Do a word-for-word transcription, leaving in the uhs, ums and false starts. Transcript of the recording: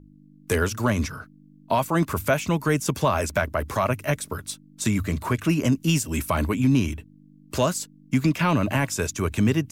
There's Grainger, offering professional-grade supplies backed by product experts so you can quickly and easily find what you need. Plus, you can count on access to a committed